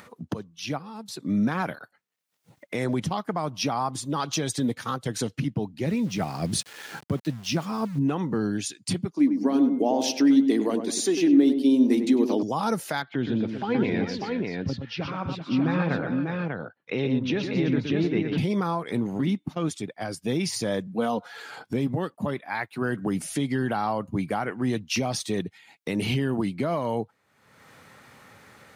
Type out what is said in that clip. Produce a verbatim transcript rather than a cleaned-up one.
but jobs matter. And we talk about jobs, not just in the context of people getting jobs, but the job numbers typically run Wall Street. They run decision-making. They deal with a lot of factors in the finance, finance but jobs matter, matter. And just the other day, they came out and reposted as they said, well, they weren't quite accurate. We figured out, we got it readjusted, and here we go.